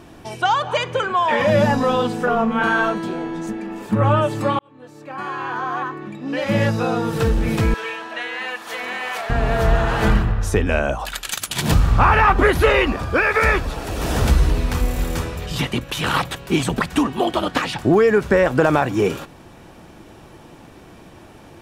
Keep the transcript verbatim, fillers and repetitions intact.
Sautez tout le monde! And rose from mountains, throws from the sky, never revealing their death. C'est l'heure. À la piscine! Et vite! Il y a des pirates et ils ont pris tout le monde en otage. Où est le père de la mariée?